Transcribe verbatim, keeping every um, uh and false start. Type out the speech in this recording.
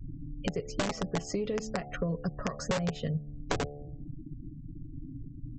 is its use of the pseudospectral approximation.